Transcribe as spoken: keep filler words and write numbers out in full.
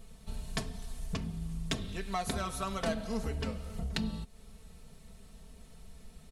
Get myself some of that Goofy Duck.